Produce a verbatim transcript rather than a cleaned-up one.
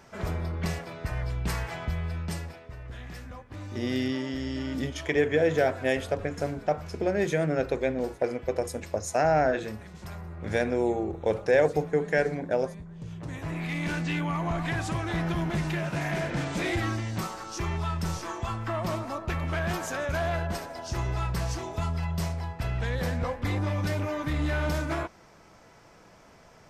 E a gente queria viajar, né? A gente tá pensando, tá se planejando, né? Tô vendo, fazendo cotação de passagem, vendo hotel, porque eu quero. Ela